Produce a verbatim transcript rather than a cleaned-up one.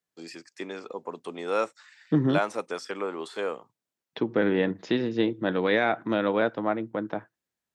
dices que tienes oportunidad, Ujú. lánzate a hacer lo del buceo. Súper bien. Sí, sí, sí, me lo voy a me lo voy a tomar en cuenta.